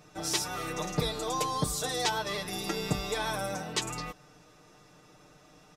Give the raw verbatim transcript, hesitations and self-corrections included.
aunque no sea de día.